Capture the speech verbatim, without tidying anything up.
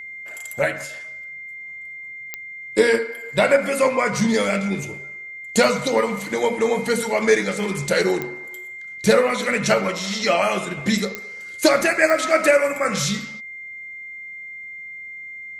Right. Eh, that person was junior and so. Tell us what they want no one face of America, so it's Tyrone. Tyrone is going to jump with your house and bigger. So tell me I'm going to tell on man.